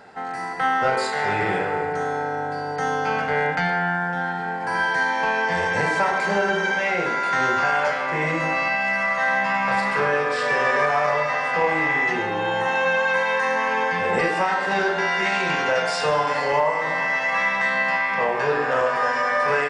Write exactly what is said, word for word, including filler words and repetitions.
That's clear. And if I could make you happy, I'd stretch it out for you. And if I could be that someone, I would not play